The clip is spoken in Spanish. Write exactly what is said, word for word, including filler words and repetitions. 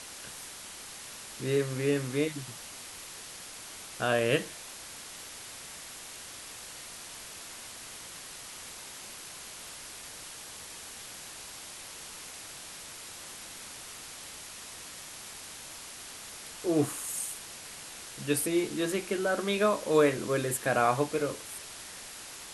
Bien, bien, bien. A ver. Uf. Yo sí, yo sé que es la hormiga o el, o el escarabajo, pero